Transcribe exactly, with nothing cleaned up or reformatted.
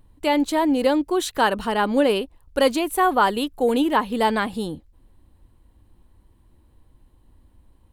त्यांच्या निरंकुश कारभारामुळे प्रजेचा वाली कोणी राहिला नाही.